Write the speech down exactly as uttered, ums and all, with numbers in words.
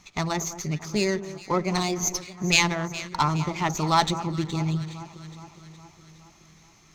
unless it's in a clear, organized manner um, that has a logical beginning.